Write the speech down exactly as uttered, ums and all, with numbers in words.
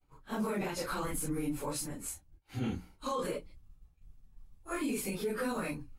I'm going back to call in some reinforcements. Hmm. Hold it. Where do you think you're going?